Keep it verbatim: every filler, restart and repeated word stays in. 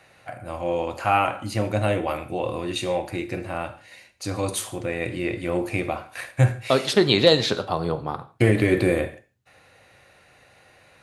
然后他以前我跟他有玩过，我就希望我可以跟他之后处的也也也 OK 吧。呃，是你认识的朋友吗？对对对，